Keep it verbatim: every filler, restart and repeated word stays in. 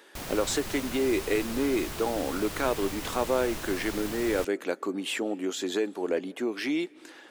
Alors cet N D A est né dans le cadre du travail que j'ai mené avec la commission diocésaine pour la liturgie,